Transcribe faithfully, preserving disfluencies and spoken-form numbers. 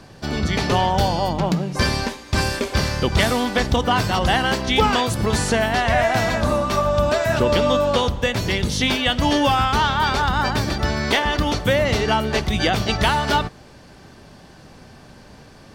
De nós, eu quero ver toda a galera de mãos pro céu, jogando toda energia no ar. Quero ver alegria em cada